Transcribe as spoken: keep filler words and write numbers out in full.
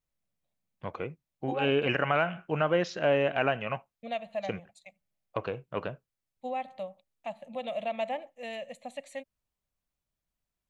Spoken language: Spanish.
Ok. U- eh, el Cuarto, Ramadán una vez eh, al año, ¿no? una vez al año, Siempre. sí. Ok, ok. Cuarto, hace- bueno, el Ramadán eh, estás exento.